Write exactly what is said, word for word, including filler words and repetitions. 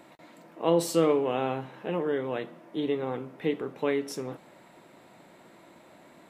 Also, uh, I don't really like eating on paper plates and